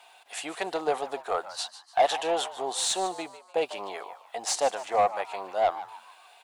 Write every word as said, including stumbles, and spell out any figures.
If you can deliver the goods, editors will soon be begging you instead of your begging them.